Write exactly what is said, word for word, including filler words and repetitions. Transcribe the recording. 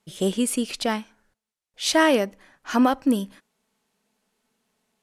यही सीख जाएं। शायद हम अपनी